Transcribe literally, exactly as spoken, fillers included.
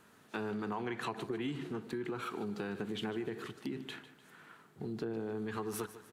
Ähm, eine andere Kategorie natürlich und äh, dann wirst du auch wieder rekrutiert. Und äh, ich habe das